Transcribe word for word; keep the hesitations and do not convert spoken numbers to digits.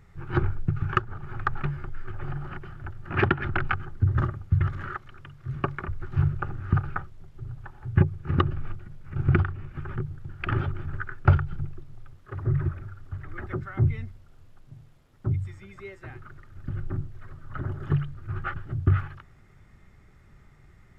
As that.